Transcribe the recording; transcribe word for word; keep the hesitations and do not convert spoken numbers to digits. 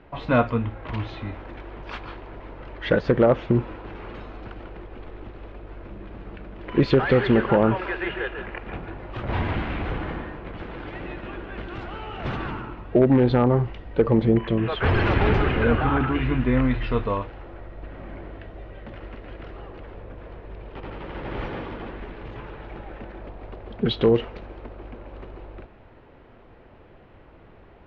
Snap und Pussy. Scheiße gelaufen. Ich such dort mal Korn. Oben ist einer, der kommt hinter uns. Ja, komm durch und dem ist schon da. Ist tot.